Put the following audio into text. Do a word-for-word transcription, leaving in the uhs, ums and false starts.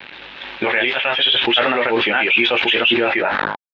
Los realistas franceses expulsaron a los revolucionarios y estos pusieron sitio a la ciudad.